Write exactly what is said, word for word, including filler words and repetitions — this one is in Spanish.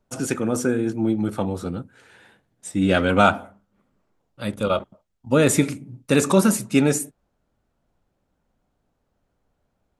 que se conoce, es muy, muy famoso, ¿no? Sí, a ver, va. Ahí te va. Voy a decir tres cosas y tienes